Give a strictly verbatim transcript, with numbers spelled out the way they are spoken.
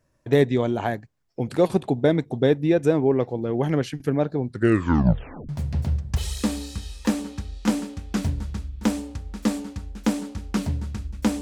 اعدادي ولا حاجه. قمت جاي واخد كوبايه من الكوبايات ديت زي ما بقول لك والله، واحنا ماشيين في المركب قمت جاي.